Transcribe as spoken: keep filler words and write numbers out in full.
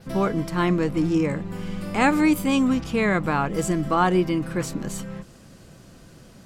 important time of the year. Everything we care about is embodied in Christmas.